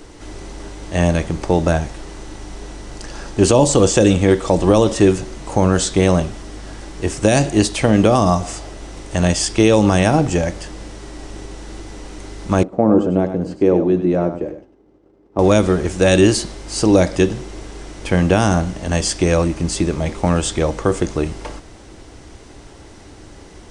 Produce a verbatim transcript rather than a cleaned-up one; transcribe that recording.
and I can pull back. There's also a setting here called relative corner scaling. If that is turned off and I scale my object, my corners are not going to scale with the object. However, if that is selected, turned on, and I scale, you can see that my corners scale perfectly.